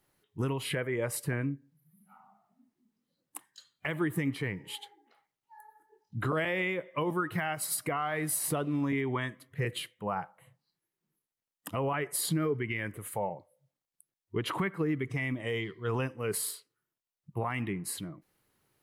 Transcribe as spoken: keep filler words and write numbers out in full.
little Chevy S ten. Everything changed. Gray, overcast skies suddenly went pitch black. A light snow began to fall, which quickly became a relentless, blinding snow.